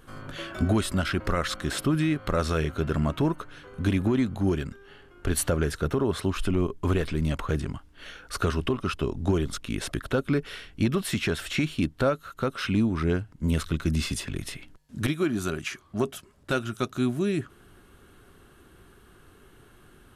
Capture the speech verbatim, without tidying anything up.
Гость нашей пражской студии – прозаик и драматург Григорий Горин, представлять которого слушателю вряд ли необходимо. Скажу только, что горинские спектакли идут сейчас в Чехии так, как шли уже несколько десятилетий. Григорий Визарович, вот так же, как и вы,